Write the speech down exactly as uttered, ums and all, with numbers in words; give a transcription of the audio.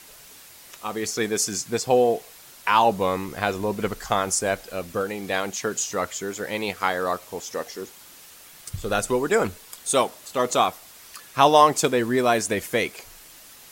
Obviously, this is this whole album has a little bit of a concept of burning down church structures or any hierarchical structures. So that's what we're doing. So, starts off. How long till they realize they fake?